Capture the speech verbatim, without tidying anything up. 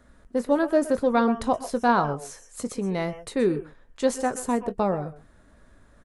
There's one of those little round tots of owls sitting there, too, just outside the burrow.